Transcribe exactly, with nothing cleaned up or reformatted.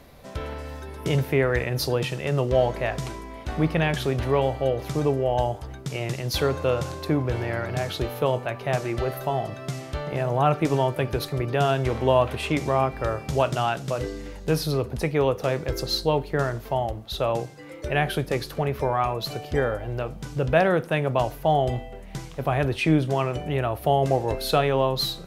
inferior insulation in the wall cabinet. We can actually drill a hole through the wall and insert the tube in there and actually fill up that cavity with foam. And a lot of people don't think this can be done. You'll blow out the sheetrock or whatnot, but this is a particular type. It's a slow curing foam, so it actually takes twenty-four hours to cure. And the, the better thing about foam, if I had to choose one, you know, foam over cellulose,